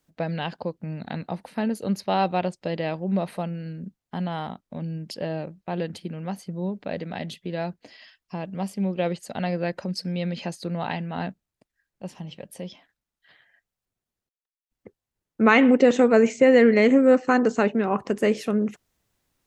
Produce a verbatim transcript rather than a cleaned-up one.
beim Nachgucken an, aufgefallen ist. Und zwar war das bei der Rumba von Anna und äh, Valentin und Massimo. Bei dem einen Spieler hat Massimo, glaube ich, zu Anna gesagt, komm zu mir, mich hast du nur einmal. Das fand ich witzig. Mein Mutterschock, was ich sehr, sehr relatable fand, das habe ich mir auch tatsächlich schon